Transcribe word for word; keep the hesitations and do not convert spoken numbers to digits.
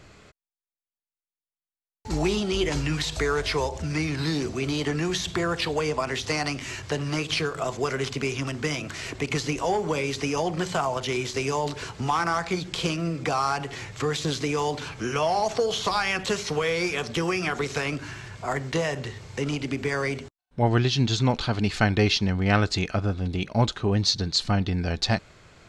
We need a new spiritual milieu. We need a new spiritual way of understanding the nature of what it is to be a human being. Because the old ways, the old mythologies, the old monarchy, king, God, versus the old lawful scientist way of doing everything are dead. They need to be buried. While religion does not have any foundation in reality other than the odd coincidence found in their text,